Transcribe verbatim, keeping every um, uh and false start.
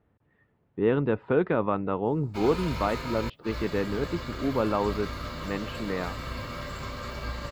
Während der Völkerwanderung wurden weite Landstriche der nördlichen Oberlausitz menschenleer.